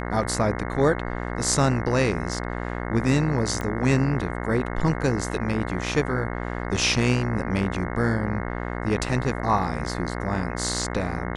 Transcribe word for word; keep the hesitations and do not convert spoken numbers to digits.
Outside the court, the sun blazed. Within was the wind of great punkas that made you shiver, the shame that made you burn, the attentive eyes whose glance stabbed.